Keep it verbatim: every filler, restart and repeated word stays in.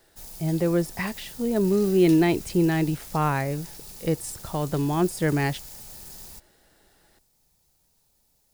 And there was actually a movie in nineteen ninety-five. It's called The Monster Mash.